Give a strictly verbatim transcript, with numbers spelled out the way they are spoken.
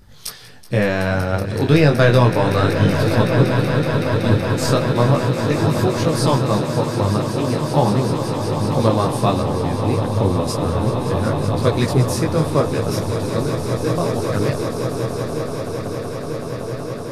Eh, och då är en berg- och dalbana så man har, det går fort som satan och man har ingen aning om man man faller på det kommer man snarare. Så man kan liksom inte sitta och förbereda sig, utan det är bara att åka med.